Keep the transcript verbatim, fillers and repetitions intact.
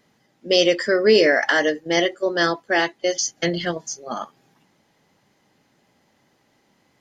made a career out of medical malpractice and health law.